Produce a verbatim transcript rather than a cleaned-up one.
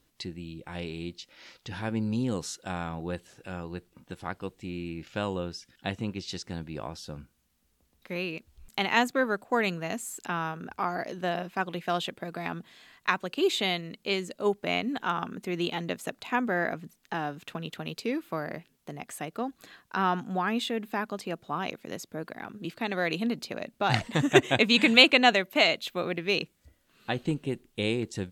to the I H, to having meals uh, with uh, with the faculty fellows. I think it's just going to be awesome. Great. And as we're recording this, um, our the Faculty Fellowship Program application is open um, through the end of September of, of twenty twenty-two for the next cycle. Um, why should faculty apply for this program? You've kind of already hinted to it, but if you can make another pitch, what would it be? I think it a it's a